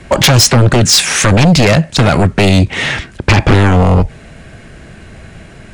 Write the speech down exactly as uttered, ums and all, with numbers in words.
not just on goods from India, so that would be pepper or